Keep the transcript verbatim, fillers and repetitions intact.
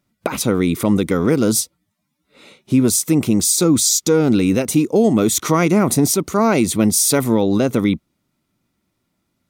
battery from the guerrillas. He was thinking so sternly that he almost cried out in surprise when several leathery